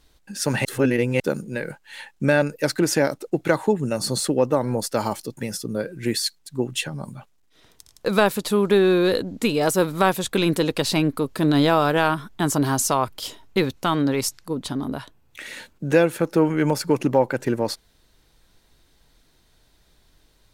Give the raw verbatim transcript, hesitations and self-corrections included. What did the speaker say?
som följer inget nu. Men jag skulle säga att operationen som sådan måste ha haft åtminstone ryskt godkännande. Varför tror du det? Alltså, varför skulle inte Lukasjenko kunna göra en sån här sak utan ryskt godkännande? Därför att då, vi måste gå tillbaka till vad